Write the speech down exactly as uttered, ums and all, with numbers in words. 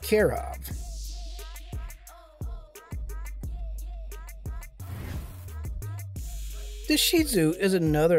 care of. The Shih Tzu is another